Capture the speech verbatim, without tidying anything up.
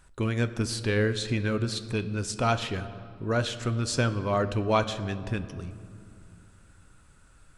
Going up the stairs, he noticed that Nastasia rushed from the samovar to watch him intently.